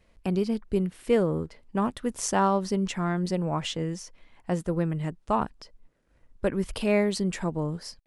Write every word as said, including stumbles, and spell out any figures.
and it had been filled not with salves and charms and washes, as the women had thought, but with cares and troubles.